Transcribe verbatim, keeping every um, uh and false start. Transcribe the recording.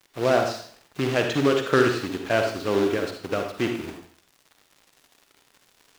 Alas, he had too much courtesy to pass his own guest without speaking.